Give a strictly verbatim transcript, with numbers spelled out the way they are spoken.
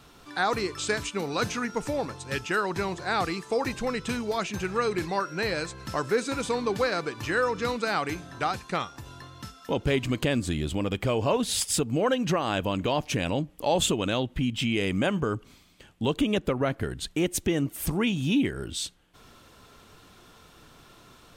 Audi Exceptional Luxury Performance at Gerald Jones Audi, forty twenty-two Washington Road in Martinez, or visit us on the web at gerald jones audi dot com. Well, Paige McKenzie is one of the co-hosts of Morning Drive on Golf Channel, also an L P G A member. Looking at the records, it's been three years